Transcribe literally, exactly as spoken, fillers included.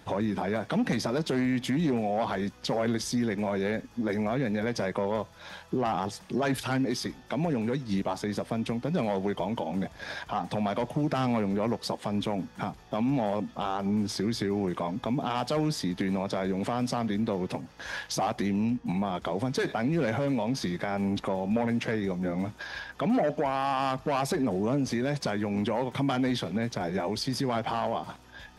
可以睇啊。咁其實咧最主要我係再試另外嘢，另外一樣嘢咧就係個 lifetime exit。咁我用咗二百四十分鐘，等陣我會講講嘅嚇。同埋個 cool down 我用咗六十分鐘嚇。咁我晏少少會講。咁亞洲時段我就係用翻三點到同十一點五啊九分，即係等於你香港時間個 morning trade 咁樣啦。咁我掛掛 signal嗰陣時咧就係用咗個 combination 咧，就係有 C C Y power。